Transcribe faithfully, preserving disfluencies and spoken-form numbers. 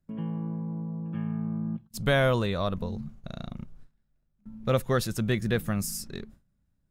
It's barely audible. Um, but of course, it's a big difference